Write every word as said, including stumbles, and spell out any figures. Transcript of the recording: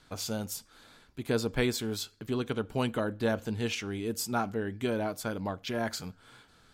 a sense, because the Pacers, if you look at their point guard depth and history, it's not very good outside of Mark Jackson.